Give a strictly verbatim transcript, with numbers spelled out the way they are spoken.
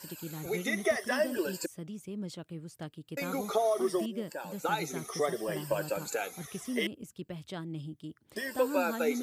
We did get Dangerous to सदी से मशरक़ वुस्ता की किताबों और दीगर दस्तावेज़ात के साथ पढ़ा हुआ था और किसी ने इसकी पहचान नहीं की।